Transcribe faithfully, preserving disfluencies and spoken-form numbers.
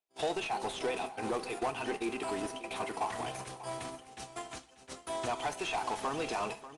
Pull the shackle straight up and rotate one hundred eighty degrees counterclockwise. Now press the shackle firmly down